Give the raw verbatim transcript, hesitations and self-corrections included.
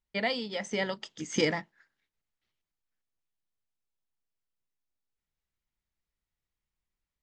Era y ella hacía lo que quisiera.